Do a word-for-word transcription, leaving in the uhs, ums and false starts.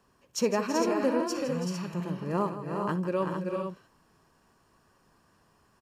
제가 하라는 대로 잘 하더라고요. 안 그럼 안 그럼